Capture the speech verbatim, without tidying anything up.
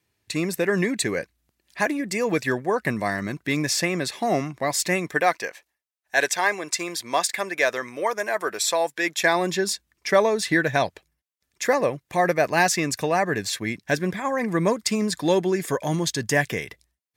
teams that are new to it. How do you deal with your work environment being the same as home while staying productive? At a time when teams must come together more than ever to solve big challenges, Trello's here to help. Trello, part of Atlassian's collaborative suite, has been powering remote teams globally for almost a decade.